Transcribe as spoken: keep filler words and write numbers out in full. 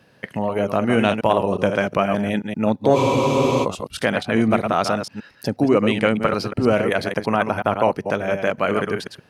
teknologiaa tai myy näitä palveluita eteenpäin, niin, niin ne on tosi skeneessä, ne ymmärtää sen, sen kuvion, minkä ympärillä se pyörii, ja sitten kun näitä lähdetään kaupittelemaan eteenpäin yrityksessä,